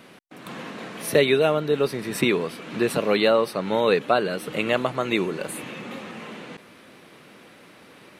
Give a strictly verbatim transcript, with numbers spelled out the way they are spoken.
Se ayudaban de los incisivos, desarrollados a modo de palas en ambas mandíbulas.